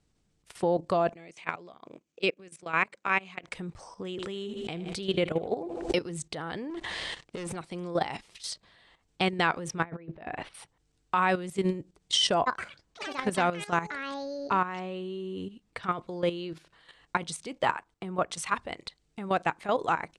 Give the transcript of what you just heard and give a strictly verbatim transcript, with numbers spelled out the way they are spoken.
for God knows how long. It was like I had completely emptied it all. It was done. There was nothing left. And that was my rebirth. I was in shock because I was like, I can't believe I just did that and what just happened and what that felt like.